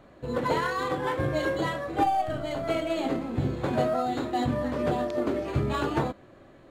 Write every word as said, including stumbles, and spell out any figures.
El placero del teléfono de vuelta en sus brazos.